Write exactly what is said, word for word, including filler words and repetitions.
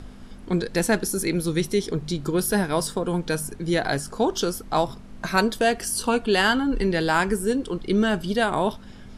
Und deshalb ist es eben so wichtig und die größte Herausforderung, dass wir als Coaches auch Handwerkszeug lernen, in der Lage sind und immer wieder auch